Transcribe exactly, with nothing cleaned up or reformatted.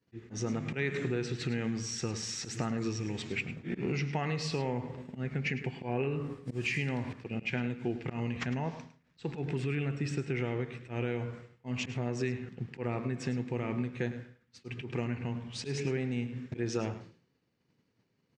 za naprej, tako da jaz ocenjujem za sestanek za zelo uspešen. Župani so na nek način pohvalili večino torej načelnikov upravnih enot, so pa opozorili na tiste težave, ki tarejo v končni fazi uporabnice in uporabnike storitev upravnih enot v vsej Sloveniji. Gre za